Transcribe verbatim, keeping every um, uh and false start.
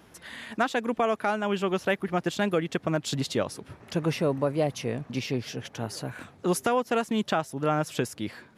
Nasza grupa lokalna Łyżowego Strajku Klimatycznego liczy ponad trzydzieści osób. Czego się obawiacie w dzisiejszych czasach? Zostało coraz mniej czasu dla nas wszystkich.